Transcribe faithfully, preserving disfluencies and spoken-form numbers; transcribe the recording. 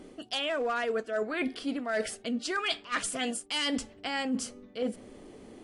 A O I with our weird cutie marks and German accents and, and, it's